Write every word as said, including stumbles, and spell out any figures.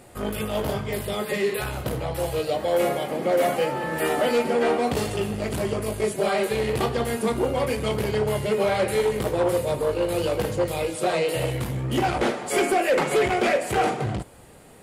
Yeah, sister, sing a bit,